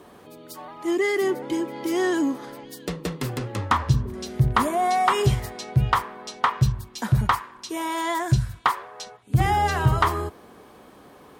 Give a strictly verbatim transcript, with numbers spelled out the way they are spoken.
Do do do do do. Yeah. Uh, yeah. Yeah.